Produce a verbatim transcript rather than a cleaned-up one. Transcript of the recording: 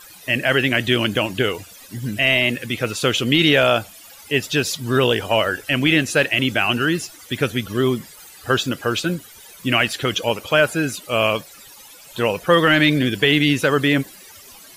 in everything I do and don't do. Mm-hmm. And because of social media, it's just really hard. And we didn't set any boundaries because we grew person to person. You know, I used to coach all the classes, uh, did all the programming, knew the babies that were being